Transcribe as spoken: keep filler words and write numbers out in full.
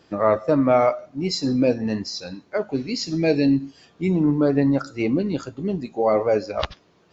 ɣer tama n yiselmaden-nsen akked yiselmaden n yinelmaden iqdimen ixeddmen deg uɣerbaz-a.